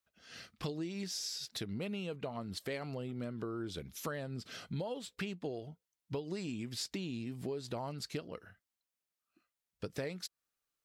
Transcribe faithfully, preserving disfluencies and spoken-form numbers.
police, to many of Dawn's family members and friends, most people believed Steve was Dawn's killer. But thanks